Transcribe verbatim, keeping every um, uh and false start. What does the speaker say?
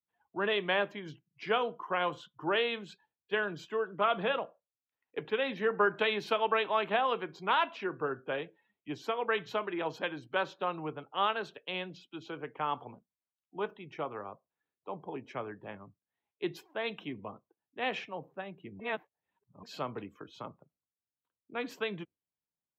Renee Matthews, Joe Krause Graves, Darren Stewart, and Bob Hiddle. If today's your birthday, you celebrate like hell. If it's not your birthday, you celebrate somebody else had his best done with an honest and specific compliment. Lift each other up. Don't pull each other down. It's Thank You Month. National Thank You Month. Somebody for something. Nice thing to